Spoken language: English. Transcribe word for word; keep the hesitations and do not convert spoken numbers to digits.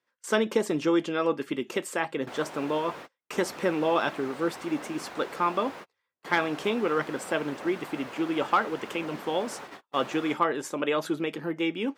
Sonny Kiss and Joey Janela defeated Kit Sackett and Justin Law. Kiss pinned Law after a reverse D D T split combo. Kylan King, with a record of seven and three, defeated Julia Hart with the Kingdom Falls. Uh, Julia Hart is somebody else who's making her debut.